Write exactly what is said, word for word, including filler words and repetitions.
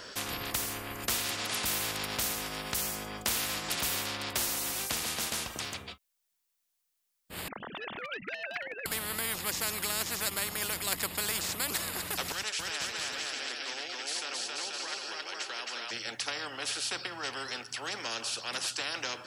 Remove my sunglasses that made me look like a policeman. A British man making the goal set a world record by traveling the entire Mississippi River in three months on a stand-up